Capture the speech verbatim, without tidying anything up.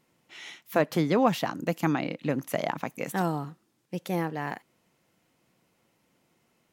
för tio år sedan. Det kan man ju lugnt säga faktiskt. Ja, vilken jävla...